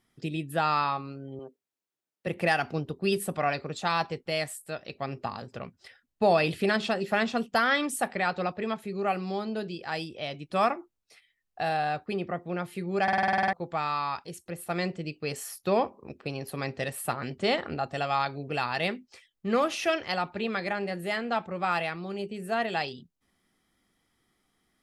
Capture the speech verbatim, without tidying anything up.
utilizza mh, per creare appunto quiz, parole crociate, test e quant'altro. Poi il Financial, il Financial Times ha creato la prima figura al mondo di A I Editor, uh, quindi proprio una figura che si occupa espressamente di questo, quindi insomma interessante, andatela a googlare. Notion è la prima grande azienda a provare a monetizzare l'A I.